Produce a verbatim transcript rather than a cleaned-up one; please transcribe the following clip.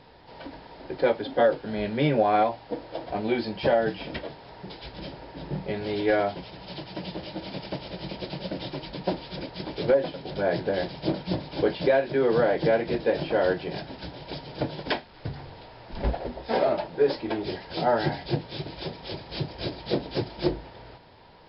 the toughest part for me. And meanwhile, I'm losing charge in the, uh, the vegetable bag there. But you got to do it right. Got to get that charge in. Son of a biscuit eater. All right.